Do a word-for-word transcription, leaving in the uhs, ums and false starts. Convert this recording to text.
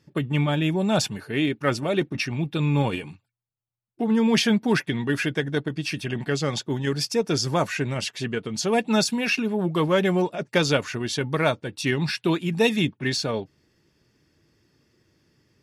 поднимали его на смех и прозвали почему-то Ноем. Помню, Мусин Пушкин, бывший тогда попечителем Казанского университета, звавший нас к себе танцевать, насмешливо уговаривал отказавшегося брата тем, что и Давид плясал